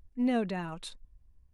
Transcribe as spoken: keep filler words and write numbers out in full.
No doubt.